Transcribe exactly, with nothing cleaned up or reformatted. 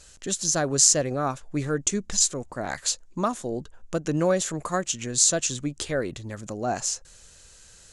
Just as I was setting off, we heard two pistol cracks, muffled, but the noise from cartridges such as we carried nevertheless.